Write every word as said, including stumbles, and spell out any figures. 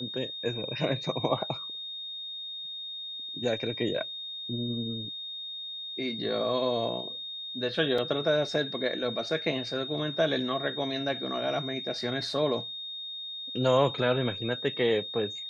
Ente eso, déjame tomo agua. Ya, creo que ya. Mm, y yo, de hecho, yo lo traté de hacer porque lo que pasa es que en ese documental él no recomienda que uno haga las meditaciones solo. No, claro, imagínate que, pues